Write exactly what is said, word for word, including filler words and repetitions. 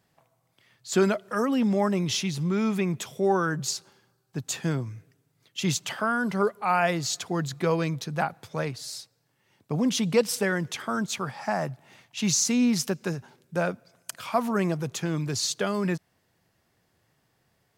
So in the early morning, she's moving towards the tomb. She's turned her eyes towards going to that place. But when she gets there and turns her head, she sees that the, the covering of the tomb, the stone is